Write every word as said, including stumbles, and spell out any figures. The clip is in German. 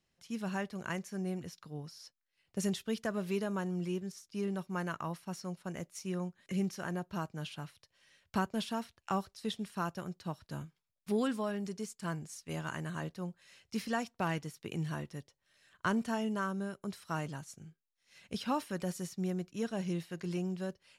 aktive Haltung einzunehmen, ist groß. Das entspricht aber weder meinem Lebensstil noch meiner Auffassung von Erziehung hin zu einer Partnerschaft. Partnerschaft auch zwischen Vater und Tochter. Wohlwollende Distanz wäre eine Haltung, die vielleicht beides beinhaltet. Anteilnahme und Freilassen. Ich hoffe, dass es mir mit Ihrer Hilfe gelingen wird,